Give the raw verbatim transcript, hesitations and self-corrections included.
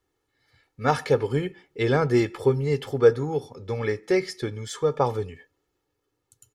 Marcabru est l'un des premiers troubadours dont les textes nous soient parvenus.